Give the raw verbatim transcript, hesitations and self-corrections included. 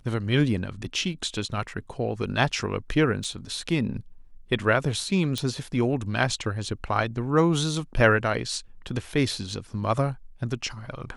The vermilion of the cheeks does not recall the natural appearance of the skin. It rather seems as if the old master has applied the roses of paradise to the faces of the mother and the child.